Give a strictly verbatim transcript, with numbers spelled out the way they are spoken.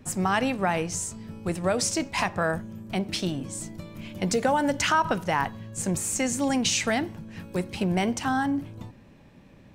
basmati rice with roasted pepper and peas. And to go on the top of that, some sizzling shrimp with pimenton